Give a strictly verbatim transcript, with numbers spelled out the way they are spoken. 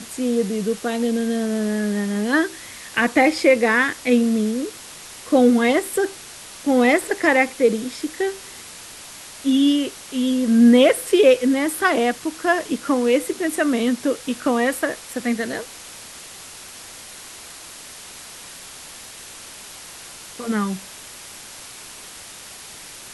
e do pai, nananana, até chegar em mim com essa, com essa característica e, e nesse, nessa época e com esse pensamento e com essa... Você tá entendendo? Ou não?